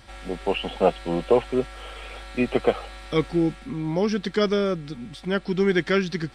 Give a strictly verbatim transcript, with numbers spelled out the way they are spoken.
да почне с нас подготовка и така. Ако може така да, да с някои думи да кажете